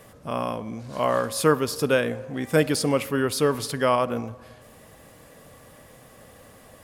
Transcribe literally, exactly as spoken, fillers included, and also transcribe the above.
um, our service today. We thank you so much for your service to God, and